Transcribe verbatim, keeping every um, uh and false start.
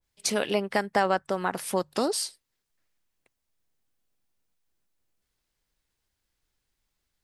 hecho, le encantaba tomar fotos.